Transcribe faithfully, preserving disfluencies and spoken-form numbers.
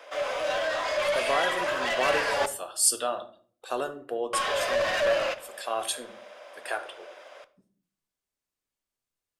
Arriving in Wadi Halfa, Sudan, Palin boards a train bound for Khartoum, the capital.